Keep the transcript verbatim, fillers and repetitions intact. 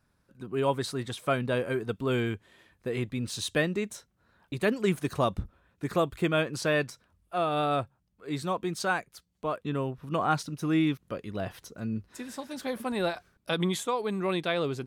We obviously just found out out of the blue that he'd been suspended. He didn't leave the club. The club came out and said, uh, he's not been sacked, but, you know, we've not asked him to leave, but he left. And see, this whole thing's quite funny. Like, I mean, you saw it when Ronny Deila was